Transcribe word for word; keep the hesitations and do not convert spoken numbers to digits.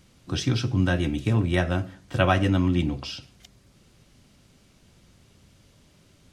L'Educació Secundària Miquel Biada treballen amb Linux.